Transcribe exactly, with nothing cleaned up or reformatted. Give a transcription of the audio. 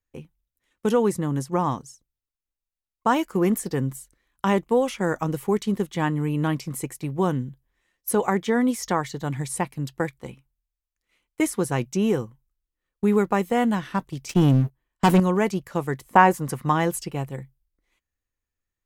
but always known as Roz. By a coincidence, I had bought her on the fourteenth of January nineteen sixty-one, so our journey started on her second birthday. This was ideal. We were by then a happy team, having already covered thousands of miles together.